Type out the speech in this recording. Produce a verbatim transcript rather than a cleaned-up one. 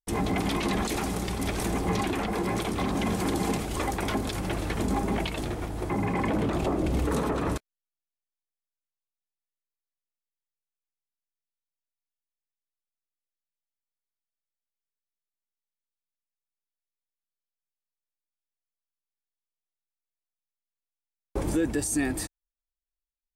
The descent.